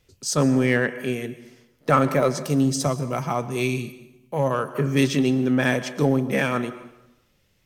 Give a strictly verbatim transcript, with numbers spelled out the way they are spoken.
somewhere, and Don Callis Kenny's talking about how they are envisioning the match going down, and